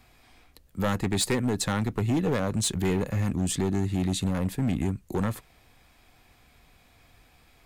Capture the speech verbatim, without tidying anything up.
Var det bestemt med tanke på hele verdens vel, at han udslettede hele sin egen familie under